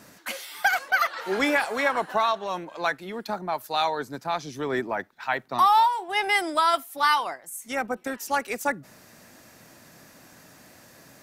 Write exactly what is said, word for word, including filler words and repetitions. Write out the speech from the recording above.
Well, we, ha we have a problem. Like, you were talking about flowers. Natasha's really, like, hyped on... All women love flowers. Yeah, but it's like... It's like...